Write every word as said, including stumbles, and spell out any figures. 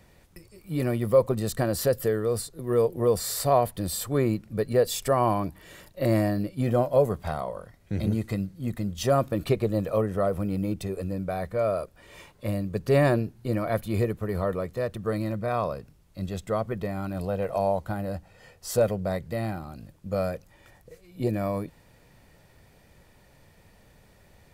you know, your vocal just kind of sits there real, real, real soft and sweet, but yet strong, and you don't overpower. Mm-hmm. And you can you can jump and kick it into overdrive when you need to, and then back up. And but then, you know, after you hit it pretty hard like that, to bring in a ballad and just drop it down and let it all kind of settle back down. But, you know.